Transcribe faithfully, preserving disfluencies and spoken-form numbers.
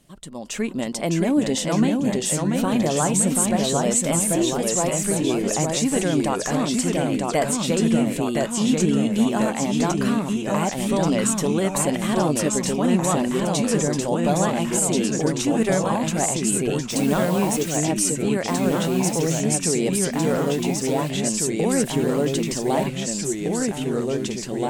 Optimal treatment and no additional maintenance. Find a licensed specialist and see what's right for you at Juvederm dot com today. That's J U V E D E R M dot com. Add fullness to lips and adults over twenty-one with Juvederm Volbella X C or Juvederm Ultra X C. Do not use if you have severe allergies or a history of severe allergic reactions, or if you're allergic to light, or if you're allergic to light.